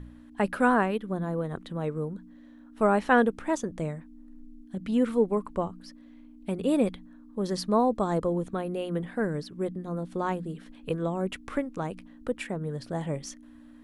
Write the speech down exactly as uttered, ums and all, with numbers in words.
I cried when I went up to my room, for I found a present there, a beautiful workbox, and in it was a small Bible with my name and hers written on a flyleaf in large print-like but tremulous letters.